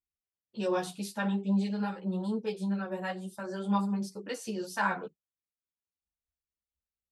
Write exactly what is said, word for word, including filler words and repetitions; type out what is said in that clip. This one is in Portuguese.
E eu acho que isso tá me impedindo na me impedindo, na verdade, de fazer os movimentos que eu preciso, sabe?